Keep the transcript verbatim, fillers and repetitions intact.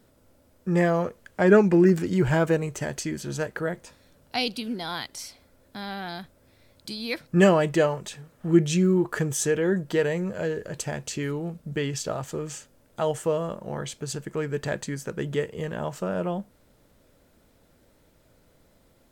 Now, I don't believe that you have any tattoos. Is that correct? I do not. Uh, do you? No, I don't. Would you consider getting a, a tattoo based off of Alpha, or specifically the tattoos that they get in Alpha at all?